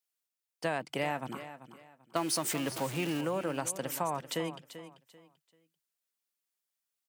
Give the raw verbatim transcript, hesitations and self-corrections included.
Dödgrävarna. De som fyllde på hyllor och lastade fartyg.